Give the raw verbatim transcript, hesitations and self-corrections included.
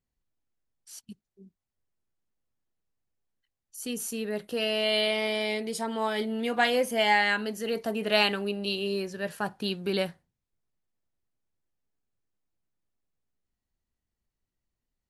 Sì. Sì, sì, perché diciamo il mio paese è a mezz'oretta di treno, quindi super fattibile.